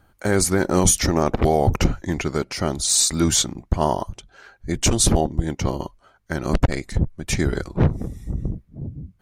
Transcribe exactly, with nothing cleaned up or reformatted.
As the astronaut walked into the translucent part, it transformed into an opaque material.